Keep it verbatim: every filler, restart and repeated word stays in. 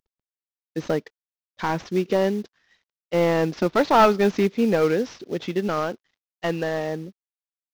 this like past weekend. And so first of all, I was going to see if he noticed, which he did not. And then